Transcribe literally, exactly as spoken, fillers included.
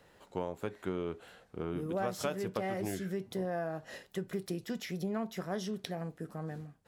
Quoi, en fait, que euh, ouais, retraite, c'est pas tout tenu. S'il veut te, te pleter tout, tu lui dis non, tu rajoutes là un peu quand même.